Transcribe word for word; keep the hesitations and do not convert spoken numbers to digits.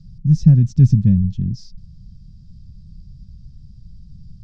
This had its disadvantages.